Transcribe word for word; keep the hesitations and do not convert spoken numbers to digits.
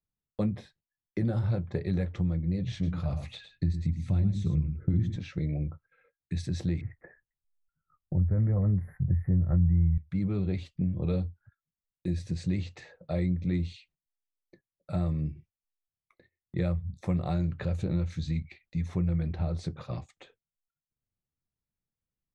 Und innerhalb der elektromagnetischen Kraft ist die feinste und höchste Schwingung, ist das Licht. Und wenn wir uns ein bisschen an die Bibel richten, oder ist das Licht eigentlich ähm, ja, von allen Kräften in der Physik die fundamentalste Kraft?